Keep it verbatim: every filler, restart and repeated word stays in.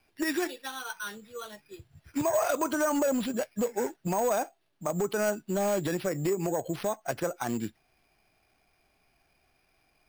Dia bilang Anji wala ti. Mau betul yang mbak musuh do mau eh babu tana na Jennifer dia mau kufa atkal Andi.